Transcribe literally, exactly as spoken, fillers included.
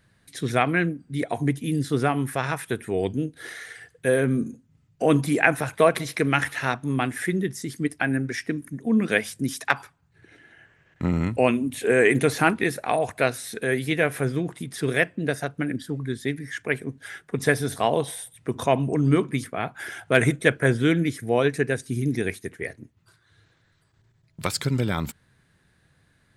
zu sammeln, die auch mit ihnen zusammen verhaftet wurden, ähm, und die einfach deutlich gemacht haben, man findet sich mit einem bestimmten Unrecht nicht ab. Mhm. Und äh, interessant ist auch, dass äh, jeder versucht, die zu retten. Das hat man im Zuge des Seligprozesses rausbekommen, unmöglich war, weil Hitler persönlich wollte, dass die hingerichtet werden. Was können wir lernen?